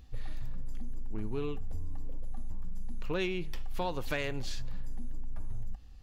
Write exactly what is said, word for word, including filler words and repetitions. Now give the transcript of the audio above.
We will play for the fans.